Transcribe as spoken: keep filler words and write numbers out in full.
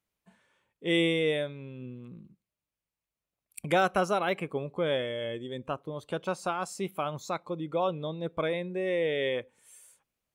E um, Galatasaray che comunque è diventato uno schiacciasassi, fa un sacco di gol, non ne prende.